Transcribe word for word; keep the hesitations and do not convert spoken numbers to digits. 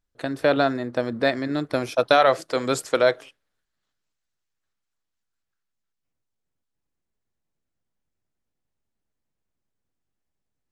كان فعلا انت متضايق منه، انت مش هتعرف تنبسط في الاكل.